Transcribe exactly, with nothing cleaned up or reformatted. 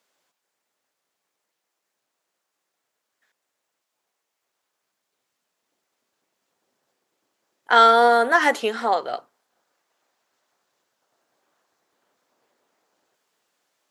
啊，那还挺好的。